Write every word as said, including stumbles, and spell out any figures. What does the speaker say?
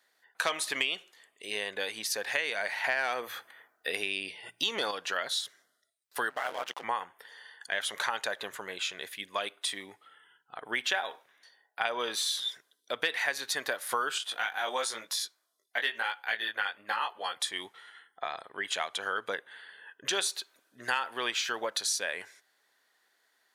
comes to me, and uh, he said, hey, I have a email address for your biological mom. I have some contact information if you'd like to uh, reach out. I was a bit hesitant at first. I, I wasn't, I did not, I did not not want to uh, reach out to her, but just not really sure what to say.